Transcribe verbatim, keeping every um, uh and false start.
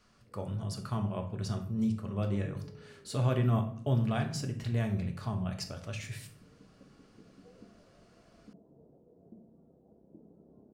Nikon, altså kameraprodusenten Nikon, hva de har gjort. Så har de nå online, så de tilgjengelige kameraeksperter